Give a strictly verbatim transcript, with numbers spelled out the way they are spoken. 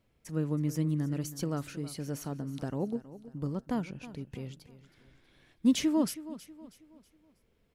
своего мезонина на расстилавшуюся за садом дорогу была та же, что и прежде. «Ничего,